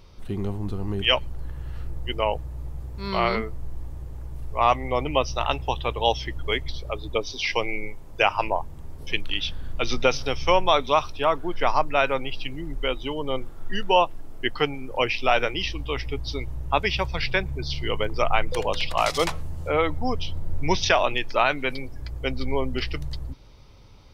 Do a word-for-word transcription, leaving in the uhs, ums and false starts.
kriegen auf unsere Mail. Ja, genau. Mhm. Weil wir haben noch niemals eine Antwort darauf gekriegt. Also das ist schon der Hammer, finde ich. Also dass eine Firma sagt, ja gut, wir haben leider nicht genügend Versionen über, wir können euch leider nicht unterstützen, habe ich ja Verständnis für, wenn sie einem sowas schreiben. Äh, gut, muss ja auch nicht sein, wenn, wenn sie nur einen bestimmten